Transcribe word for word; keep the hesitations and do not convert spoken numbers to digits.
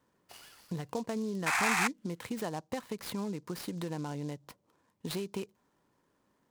La compagnie Lapin maîtrise à la perfection les possibles de la marionnette. J'ai été